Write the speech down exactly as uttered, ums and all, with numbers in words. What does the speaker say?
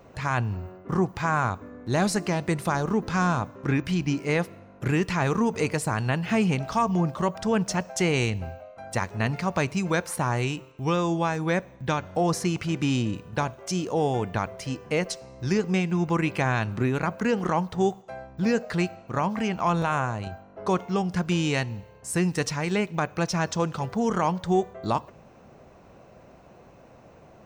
ทันรูปภาพแล้วสแกนเป็นไฟล์รูปภาพหรือ พี ดี เอฟ หรือถ่ายรูปเอกสารนั้นให้เห็นข้อมูลครบถ้วนชัดเจนจากนั้นเข้าไปที่เว็บไซต์ ดับเบิลยู ดับเบิลยู ดับเบิลยู ดอท โอ ซี พี บี ดอท จี โอ ดอท ที เอช เลือกเมนูบริการหรือรับเรื่องร้องทุกข์เลือกคลิกร้องเรียนออนไลน์กดลงทะเบียนซึ่งจะใช้เลขบัตรประชาชนของผู้ร้องทุกข์ล็อก